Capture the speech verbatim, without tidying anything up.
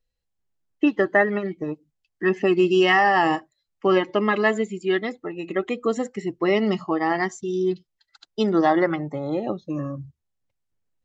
Sí, totalmente. Preferiría poder tomar las decisiones porque creo que hay cosas que se pueden mejorar así indudablemente, ¿eh? O sea,